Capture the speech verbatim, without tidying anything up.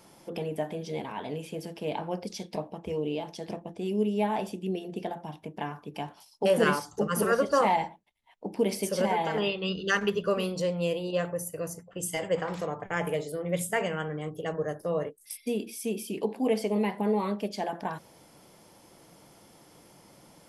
organizzata in generale, nel senso che a volte c'è troppa teoria, c'è troppa teoria e si dimentica la parte pratica, oppure, s- Esatto, ma oppure se soprattutto, c'è, oppure se soprattutto c'è, nei- nei- in ambiti come ingegneria, queste cose qui serve tanto la pratica. Ci sono università che non hanno neanche i laboratori. sì, sì, sì, oppure secondo me quando anche c'è la pratica